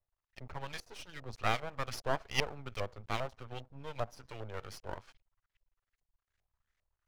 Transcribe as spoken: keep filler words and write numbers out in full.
Im kommunistischen Jugoslawien war das Dorf eher unbedeutend, damals bewohnten nur Mazedonier das Dorf.